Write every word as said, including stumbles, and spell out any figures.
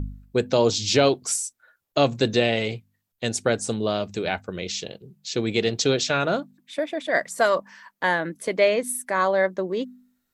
with those jokes of the day and spread some love through affirmation. Should we get into it, Shauna? Sure, sure, sure. So um, today's Scholar of the Week